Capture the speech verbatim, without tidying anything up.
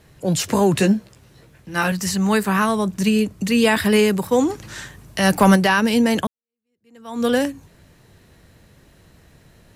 ontsproten? Nou, dat is een mooi verhaal, want drie, drie jaar geleden begon. Uh, kwam een dame in mijn atelier binnenwandelen.